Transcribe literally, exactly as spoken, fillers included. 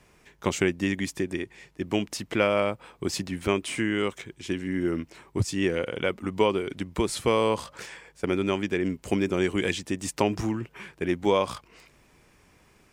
Quand je suis allé déguster des, des bons petits plats, aussi du vin turc, j'ai vu euh, aussi euh, la, le bord de, du Bosphore. Ça m'a donné envie d'aller me promener dans les rues agitées d'Istanbul, d'aller boire